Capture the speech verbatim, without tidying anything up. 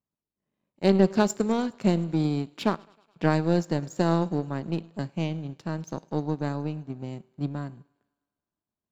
And the customer can be truck drivers themselves who might need a hand in times of overwhelming demand. demand.